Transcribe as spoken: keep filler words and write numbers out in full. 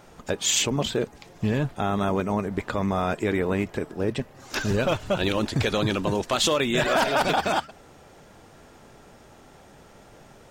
at Somerset. Yeah. And I went on to become a area United legend. Yeah. And you went on to kid on your number. Sorry, yeah.